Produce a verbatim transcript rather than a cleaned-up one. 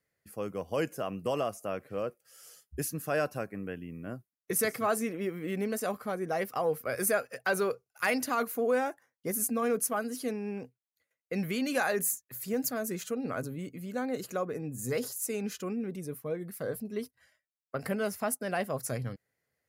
die Folge heute am Donnerstag hört, ist ein Feiertag in Berlin, ne? Ist ja quasi, wir, wir nehmen das ja auch quasi live auf. Ist ja, also ein Tag vorher, jetzt ist neun Uhr zwanzig in, in weniger als vierundzwanzig Stunden. Also wie, wie lange? Ich glaube, in sechzehn Stunden wird diese Folge veröffentlicht. Man könnte das fast eine Live-Aufzeichnung.